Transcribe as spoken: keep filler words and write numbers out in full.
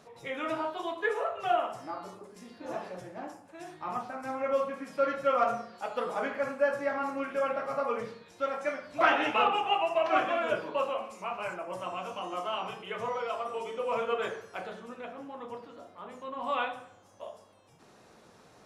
এই জন্য হাত করতে পার না নাটক করতেছিস তো আমার সাথে না আমার সামনে আমরা বলতেছিস চরিত্রবান আর তোর ভাবির কাছে যা তুই আমার উল্টো পাল্টা কথা বলিস তোর আজকে মারি বাবা বাবা বাবা মা মার না বসা আমাকে মারলা না আমি বিয়ে করার আগে আমার বউ বিধবা হয়ে যাবে আচ্ছা শুনুন এখন মনে করতেছ আমি মনে হয়